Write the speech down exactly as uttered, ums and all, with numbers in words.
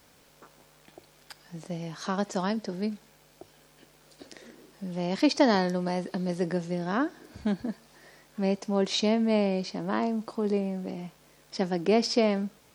אז אחר הצהריים טובים. ואיך השתנה לנו המזג אווירה? מאתמול שמש, שמיים כחולים, ועכשיו הגשם.